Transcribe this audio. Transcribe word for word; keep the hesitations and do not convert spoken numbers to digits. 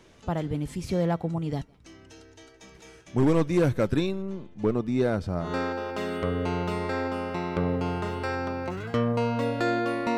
para el beneficio de la comunidad. Muy buenos días, Catrín. Buenos días a...